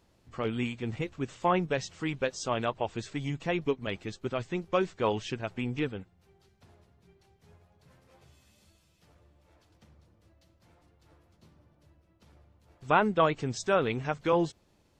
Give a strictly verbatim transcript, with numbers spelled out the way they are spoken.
Pro League and hit with fine best free bet sign-up offers for U K bookmakers, but I think both goals should have been given. Van Dijk and Sterling have goals.